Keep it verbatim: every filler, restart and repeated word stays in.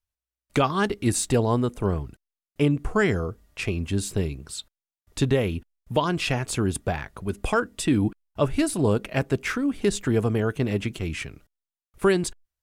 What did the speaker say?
God is still on the throne, and prayer changes things. Today, Von Schatzer is back with part two of his look at the true history of American education. Friends,